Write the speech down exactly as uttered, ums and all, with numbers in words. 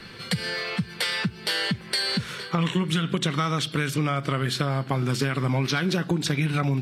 El Club Gel Puigcerdà, després d'una travessa pel desert de molts anys, ha aconseguit remuntar